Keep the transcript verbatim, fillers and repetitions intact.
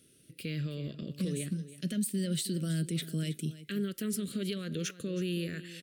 takého okolia. Jasne. A tam si teda študovala na tej škole aj ty? Áno, tam som chodila do školy a